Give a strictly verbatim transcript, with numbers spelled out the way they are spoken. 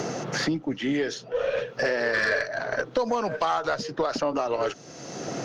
cinco dias, é, tomando par da situação da loja.